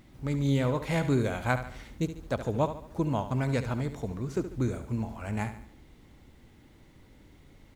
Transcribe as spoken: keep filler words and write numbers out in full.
ไม่มีก็แค่เบื่อครับนี่แต่ผมว่าคุณหมอกำลังจะทำให้ผมรู้สึกเบื่อคุณหมอแล้วนะ